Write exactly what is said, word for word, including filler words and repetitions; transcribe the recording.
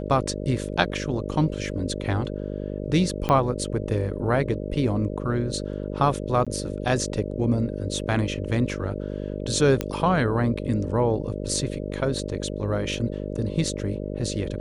But if actual accomplishments count, these pilots with their ragged peon crews, half-bloods of Aztec woman and Spanish adventurer, deserve higher rank in the role of Pacific coast exploration than history has yet